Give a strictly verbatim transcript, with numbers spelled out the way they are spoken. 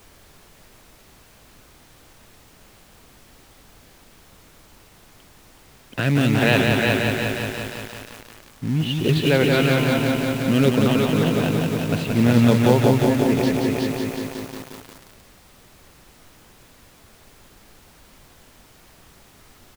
Ah, muy real. Eso la verdad no, no lo conozco, así que no, no puedo.